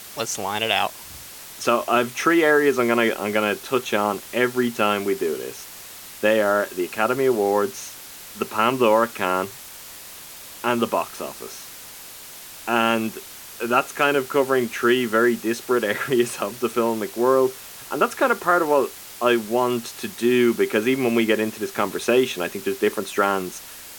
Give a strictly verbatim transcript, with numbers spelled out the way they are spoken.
Let's line it out. So I have three areas I'm gonna I'm gonna touch on every time we do this. They are the Academy Awards, the Pandora Can, and the box office. And that's kind of covering three very disparate areas of the filmic world. And that's kind of part of what I want to do, because even when we get into this conversation, I think there's different strands